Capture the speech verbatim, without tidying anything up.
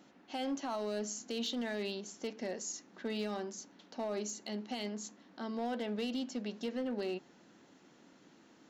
Hand towels, stationery, stickers, crayons, toys, and pens are more than ready to be given away.